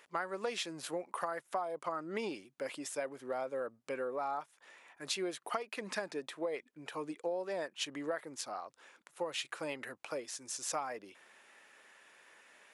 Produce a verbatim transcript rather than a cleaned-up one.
My relations won't cry fie upon me, Becky said with rather a bitter laugh, and she was quite contented to wait until the old aunt should be reconciled before she claimed her place in society.